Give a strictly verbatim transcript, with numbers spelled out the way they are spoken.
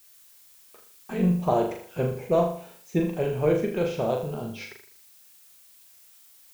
Einparkrempler sind ein häufiger Schadenanstoß.